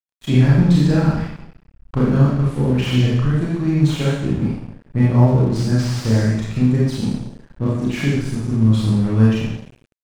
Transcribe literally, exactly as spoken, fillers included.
She happened to die, but not before she had perfectly instructed me in all that was necessary to convince me of the truth of the Muslim religion.